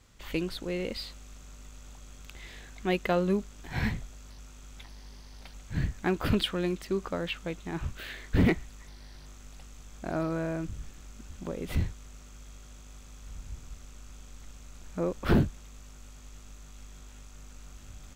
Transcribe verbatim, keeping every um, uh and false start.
things with this. Like a loop. I'm controlling two cars right now. Oh, uh, wait. Oh.